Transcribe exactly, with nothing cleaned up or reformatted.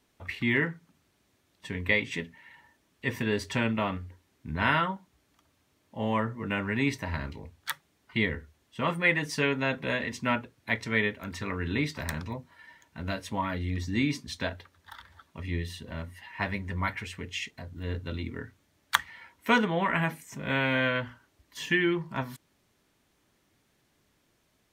up here to engage it. If it is turned on now, or when I release the handle here. So I've made it so that uh, it's not activated until I release the handle, and that's why I use these instead of use of having the micro switch at the, the lever. Furthermore, I have uh, two I have